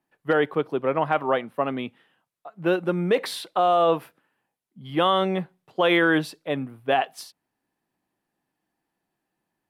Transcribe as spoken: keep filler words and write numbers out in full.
very quickly, but I don't have it right in front of me. The the mix of young players and vets.